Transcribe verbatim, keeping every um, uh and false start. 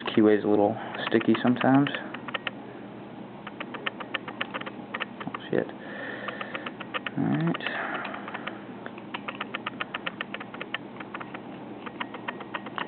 Keyway's a little sticky sometimes. Oh shit. Alright.